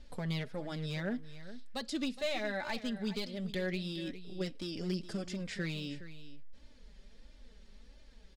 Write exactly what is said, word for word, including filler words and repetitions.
coordinator for one year. But to be fair, I think we did him dirty with the elite coaching tree